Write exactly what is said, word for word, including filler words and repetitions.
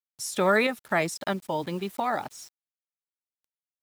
story of Christ unfolding before us.